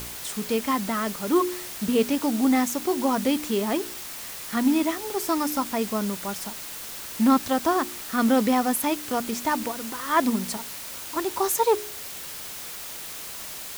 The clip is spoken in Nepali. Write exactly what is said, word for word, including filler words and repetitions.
छुटेका दागहरू भेटेको गुनासो पो गर्दै थिए है। हामीले राम्रोसँग सफाइ गर्नुपर्छ, नत्र त हाम्रो व्यावसायिक प्रतिष्ठा बर्बाद हुन्छ। अनि कसरी